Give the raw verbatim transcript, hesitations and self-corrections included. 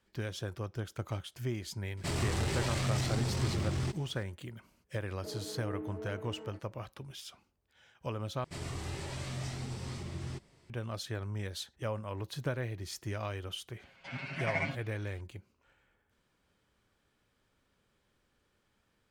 työssään tuhatyhdeksänsataakahdeksankymmentäviisi, niin Pietro Pekan kanssa ristisivät useinkin erilaisissa seurakunta- ja gospel-tapahtumissa. Olemme saaneet yhden asian mies ja on ollut sitä rehdisti ja aidosti ja on edelleenkin.